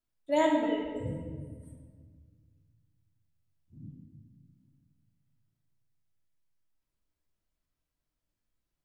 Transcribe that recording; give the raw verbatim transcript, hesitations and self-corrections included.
Realmente.